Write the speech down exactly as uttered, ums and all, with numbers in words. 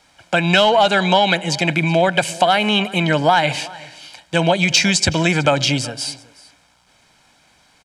But no other moment is going to be more defining in your life than what you choose to believe about Jesus.